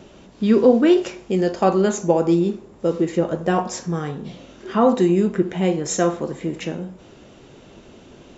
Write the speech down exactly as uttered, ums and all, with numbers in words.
You awake in a toddler's body, but with your adult mind. How do you prepare yourself for the future?